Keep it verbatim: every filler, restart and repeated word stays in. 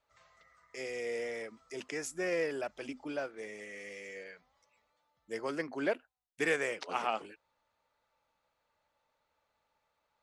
eh, el que es de la película de, de Golden Cooler, diré de Golden Ajá. Cooler.